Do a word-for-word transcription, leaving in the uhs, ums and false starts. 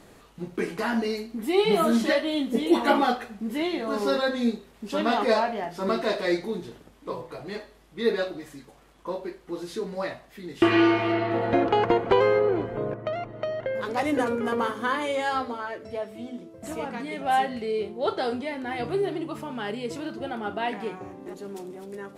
mpendane. Ndio sheri ndio. Kukamaka. Ndio. Pesa nani? Samaka samaka kaikunja. Toka mimi vile vya kumifiko. Kaupe position moja finish. Angali na, na mahaya ma ya vile. Kama bie vale. Wote ongea naye. Upenza mimi niko fa Maria, shibe tukana mabage. Ndio maongea mimi